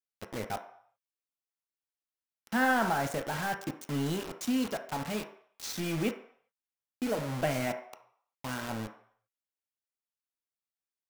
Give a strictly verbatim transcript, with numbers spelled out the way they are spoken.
โอเคครับห้า mindset และห้าทิปนี้ที่จะทำให้ชีวิตที่เราแบกความ